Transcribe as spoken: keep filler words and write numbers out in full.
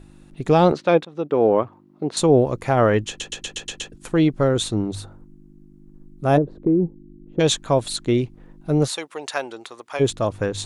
He glanced out of the door and saw a carriage. Three persons. Laevsky, Sheshkovsky, and the superintendent of the post office.